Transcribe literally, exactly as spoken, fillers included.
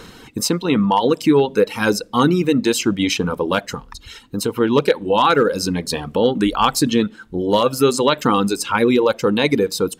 It's simply a molecule that has uneven distribution of electrons. And so if we look at water as an example, the oxygen loves those electrons. It's highly electronegative, so it's